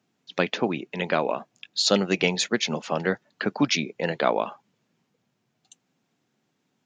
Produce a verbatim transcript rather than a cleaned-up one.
by Toi Inagawa, son of the gang's original founder, Kakuji Inagawa.